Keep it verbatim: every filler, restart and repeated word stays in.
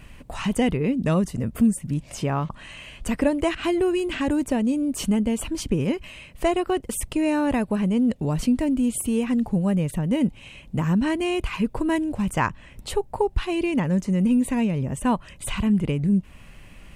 과자를 넣어주는 풍습이 있죠. 자, 그런데 할로윈 하루 전인 지난달 삼십일 페러것 스퀘어라고 하는 워싱턴 디씨의 한 공원에서는 나만의 달콤한 과자 초코파이를 나눠주는 행사가 열려서 사람들의 눈